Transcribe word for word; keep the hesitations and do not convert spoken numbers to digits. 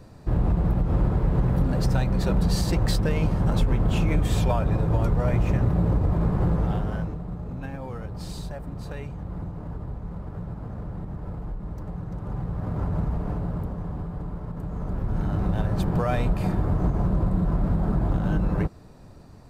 And let's take this up to sixty. That's reduced slightly the vibration. And now we're at seventy. And then it's brake.